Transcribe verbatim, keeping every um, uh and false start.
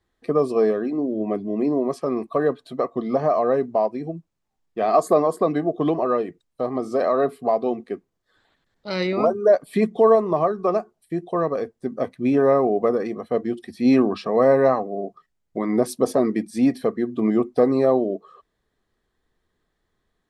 كده صغيرين وملمومين، ومثلا القرية بتبقى كلها قرايب بعضيهم. يعني اصلا اصلا بيبقوا كلهم قرايب، فاهمة ازاي؟ قرايب في بعضهم كده. ايوه. ولا في قرى النهارده، لا في قرى بقت تبقى كبيرة وبدأ يبقى فيها بيوت كتير وشوارع و... والناس مثلا بتزيد فبيبدوا بيوت تانية.